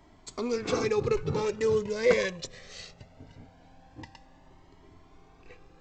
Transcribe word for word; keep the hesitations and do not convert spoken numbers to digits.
I'm gonna try and open up the Mountain Dew with my hands.